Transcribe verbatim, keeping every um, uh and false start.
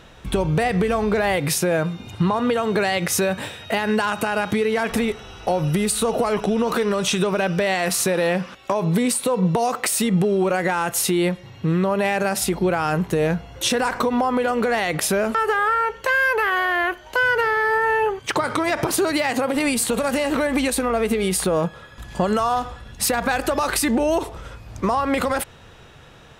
Babylon Gregs, Mommylon Gregs è andata a rapire gli altri. Ho visto qualcuno che non ci dovrebbe essere. Ho visto Boxy Boo, ragazzi. Non è rassicurante. Ce l'ha con Mommylon Gregs? Qualcuno mi è passato dietro, avete visto? Tornate dietro con il video se non l'avete visto. Oh no, si è aperto Boxy Boo. Mommy, come f...